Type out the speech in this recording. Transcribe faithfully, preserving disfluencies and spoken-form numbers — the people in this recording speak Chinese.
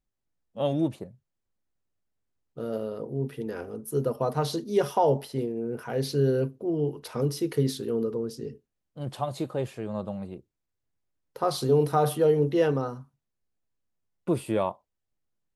嗯，物品。呃，物品两个字的话，它是易耗品还是固长期可以使用的东西？嗯，长期可以使用的东西。它使用它需要用电吗？不需要。